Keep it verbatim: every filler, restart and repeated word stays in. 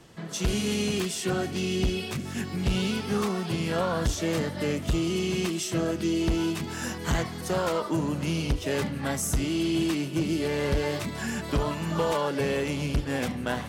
چی شدی؟ میدونی عاشق کی شدی؟ حتی اونی که مسیحیه دنبال این